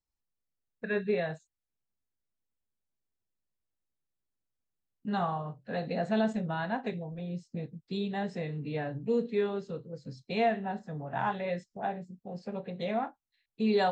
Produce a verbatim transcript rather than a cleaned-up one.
Tres días. No, tres días a la semana tengo mis, mis rutinas en días glúteos, otros es piernas, femorales, cuádriceps, todo eso lo que lleva. Y la